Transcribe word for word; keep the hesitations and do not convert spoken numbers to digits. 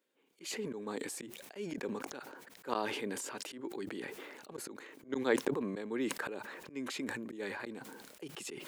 ꯏꯁꯩ ꯅꯣꯡꯃꯥꯏ ꯑꯁꯤ ꯑꯩꯒꯤꯗꯃꯛꯇ ꯀꯥ ꯍꯦꯟꯅ ꯁꯥꯊꯤꯕ ꯑꯣꯏꯕ ꯌꯥꯏ ꯑꯃꯁꯨꯡ ꯅꯨꯡꯉꯥꯏꯇꯕ ꯃꯦꯃꯣꯔꯤ ꯈꯔ ꯅꯤꯡꯁꯤꯡꯍꯟꯕ ꯌꯥꯏ ꯍꯥꯏꯅ ꯑꯩ ꯀꯤꯖꯩ꯫